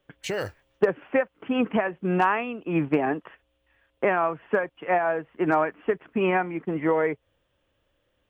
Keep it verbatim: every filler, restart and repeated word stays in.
Sure. The fifteenth has nine events, you know, such as, you know, at six p.m. you can enjoy